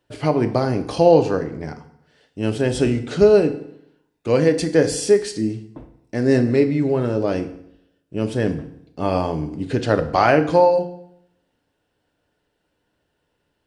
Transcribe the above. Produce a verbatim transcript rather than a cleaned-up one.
probably buying calls right now. You know what I'm saying? So you could go ahead and take that sixty, and then maybe you want to, like, you know what I'm saying? Um, you could try to buy a call.